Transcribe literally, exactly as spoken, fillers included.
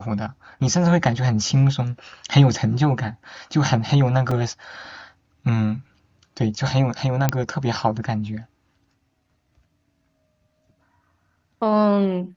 服的，你甚至会感觉很轻松，很有成就感，就很很有那个，嗯，对，就很有很有那个特别好的感觉。嗯，